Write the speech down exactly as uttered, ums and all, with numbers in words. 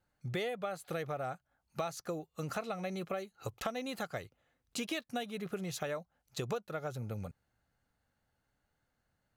बे बास ड्राइभारआ बासखौ ओंखारलांनायनिफ्राय होबथानायनि थाखाय टिकेट नायगिरिफोरनि सायाव जोबोद रागा जोंदोंमोन।